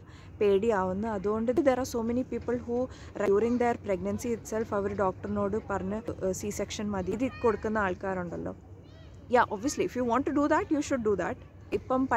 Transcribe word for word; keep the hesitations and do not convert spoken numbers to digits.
പേടിയാവുന്നു. അതുകൊണ്ട് there are so many people who during their pregnancy itself അവർ ഡോക്ടറിനോട് പറഞ്ഞ് C section മതി ഇത് കൊടുക്കുന്ന ആൾക്കാരുണ്ടല്ലോ. Yeah, obviously if you want to do that you should do that. ഇപ്പം